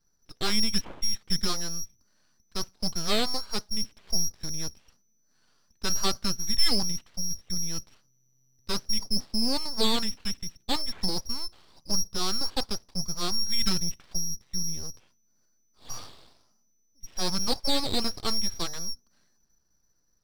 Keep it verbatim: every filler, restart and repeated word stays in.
einiges schiefgegangen. Das Programm hat nicht funktioniert. Dann hat das Video nicht funktioniert. Das Mikrofon war nicht richtig angeschlossen und dann hat das Programm wieder nicht funktioniert. Ich habe nochmal alles angefangen.